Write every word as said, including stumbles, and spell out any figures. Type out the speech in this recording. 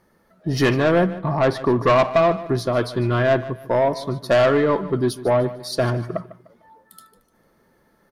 Jeanneret, a high school dropout, resides in Niagara Falls, Ontario with his wife Sandra.